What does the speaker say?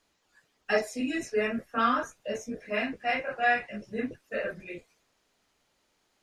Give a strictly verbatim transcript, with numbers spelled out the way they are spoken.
Als Singles werden "Fast As You Can", "Paperback" und "Limp" veröffentlicht.